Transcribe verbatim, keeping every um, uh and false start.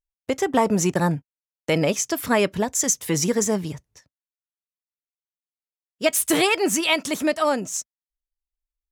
Bitte bleiben Sie dran. Der nächste freie Platz ist für Sie reserviert. Jetzt reden Sie endlich mit uns!